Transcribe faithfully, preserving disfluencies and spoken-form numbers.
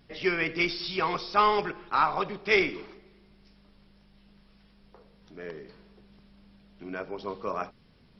Dieu était si ensemble à redouter. Mais nous n'avons encore